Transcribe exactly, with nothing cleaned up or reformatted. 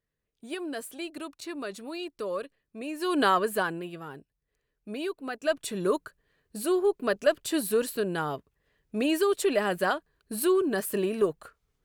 یم نسلی گروپ چھ مجموعی طور میزو ناوٕ زاننہٕ یوان میُک مطلب چھ لوٗکھ زوُ ہُک مطلب چھ زُر سُنٛد ناو میزو چھ لہذا زُو نسلی لوٗکھ۔